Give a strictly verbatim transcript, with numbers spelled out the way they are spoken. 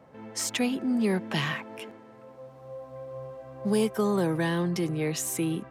Straighten your back. Wiggle around in your seat